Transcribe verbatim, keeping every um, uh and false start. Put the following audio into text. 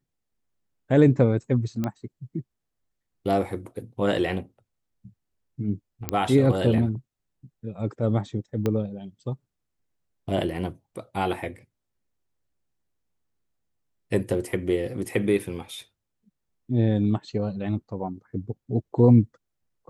هل انت ما بتحبش المحشي؟ لا بحبه كده، ورق العنب. مم. انا بعشق ايه ورق اكتر العنب. من اكتر محشي بتحبه الورق العنب صح؟ ورق العنب اعلى حاجه. انت بتحب ايه بتحب ايه في المحشي؟ إيه، المحشي ورق العنب طبعا بحبه، والكرنب.